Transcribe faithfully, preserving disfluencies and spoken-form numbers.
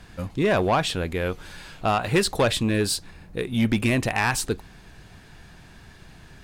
Yeah, why should I go? Uh, his question is, you began to ask the